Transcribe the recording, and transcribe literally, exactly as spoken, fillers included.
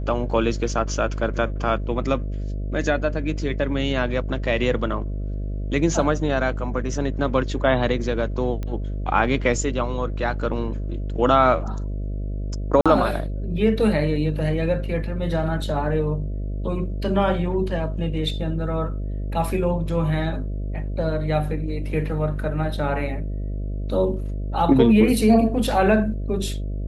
हूँ, कॉलेज के साथ साथ करता था। तो मतलब मैं चाहता था कि थिएटर में ही आगे अपना कैरियर बनाऊं, लेकिन समझ नहीं आ रहा, कंपटीशन इतना बढ़ चुका है हर एक जगह, तो आगे कैसे जाऊं और क्या करूं, थोड़ा प्रॉब्लम आ हाँ, रहा है। ये तो है ही, ये तो है ही। अगर थिएटर में जाना चाह रहे हो तो इतना यूथ है अपने देश के अंदर, और काफी लोग जो हैं एक्टर या फिर ये थिएटर वर्क करना चाह रहे हैं, तो आपको यही बिल्कुल। चाहिए कि कुछ अलग, कुछ